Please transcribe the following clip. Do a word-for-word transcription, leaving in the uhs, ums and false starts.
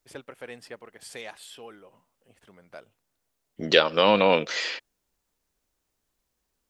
es el preferencia porque sea solo instrumental. Ya, no, no.